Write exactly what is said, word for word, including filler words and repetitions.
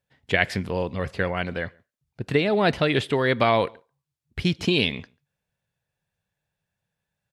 Jacksonville, North Carolina there. But today I want to tell you a story about PTing.